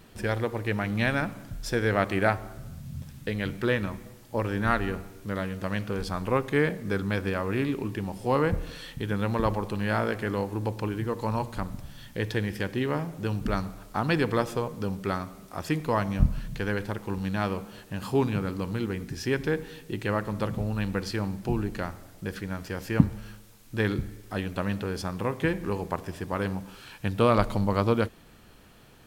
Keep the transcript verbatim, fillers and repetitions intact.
Porque mañana se debatirá en el pleno ordinario del Ayuntamiento de San Roque del mes de abril, último jueves, y tendremos la oportunidad de que los grupos políticos conozcan esta iniciativa de un plan a medio plazo, de un plan a cinco años, que debe estar culminado en junio del dos mil veintisiete y que va a contar con una inversión pública de financiación del Ayuntamiento de San Roque. Luego participaremos en todas las convocatorias.